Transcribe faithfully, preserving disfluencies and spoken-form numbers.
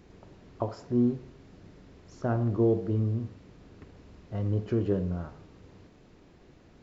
Oxy Sangobin and Neutrogena